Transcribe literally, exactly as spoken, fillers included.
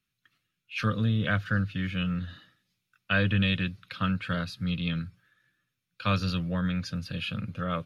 Shortly after infusion, iodinated contrast medium causes a warming sensation throughout